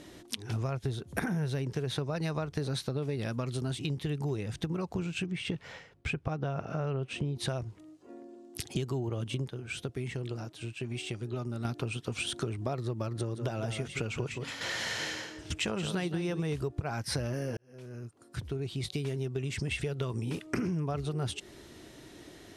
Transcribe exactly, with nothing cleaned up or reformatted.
warty zainteresowania, warty zastanowienia, bardzo nas intryguje. W tym roku rzeczywiście przypada rocznica jego urodzin, to już sto pięćdziesiąt lat. Rzeczywiście wygląda na to, że to wszystko już bardzo, bardzo oddala się w przeszłość. Wciąż znajdujemy jego prace, których istnienia nie byliśmy świadomi. Bardzo nas